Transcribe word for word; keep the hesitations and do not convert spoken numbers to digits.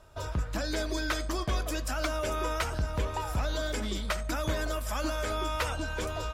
Tell them we'll let go, but we tell her. Follow me, cause we are not follower.